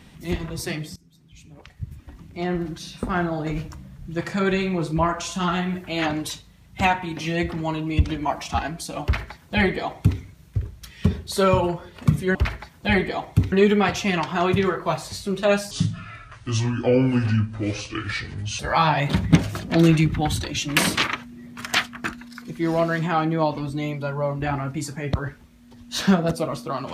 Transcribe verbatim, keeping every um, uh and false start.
and the same smoke. And finally, the coding was March Time, and Happy Jig wanted me to do March Time, so there you go. So if you're there you go. If you're new to my channel, how we do request system tests is we only do pull stations. Or I only do pull stations. If you're wondering how I knew all those names, I wrote them down on a piece of paper. So that's what I was throwing away.